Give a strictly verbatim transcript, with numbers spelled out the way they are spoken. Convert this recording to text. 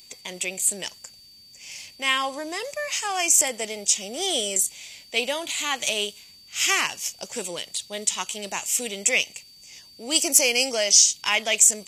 and drink some milk. Now, remember how I said that in Chinese, they don't have a have equivalent when talking about food and drink. We can say in English, I'd like some